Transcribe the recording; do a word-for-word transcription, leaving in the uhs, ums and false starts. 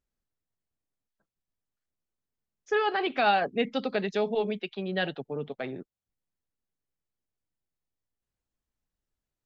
それは何かネットとかで情報を見て気になるところとかいう。